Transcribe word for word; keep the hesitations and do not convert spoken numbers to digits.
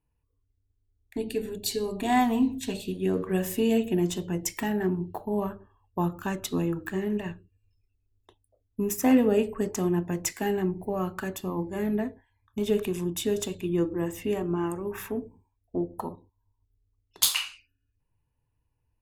Ni kivutio gani cha kijiografia kinachopatikana mkoa wa kati wa Uganda? Mstari wa ikweta unapatikana mkoa wa kati wa Uganda, ndicho kivutio cha kijiografia maarufu huko.